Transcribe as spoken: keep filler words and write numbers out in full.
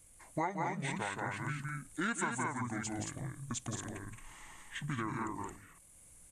Well, lunch time, maybe, if everything goes this way, is planned. Should be there early.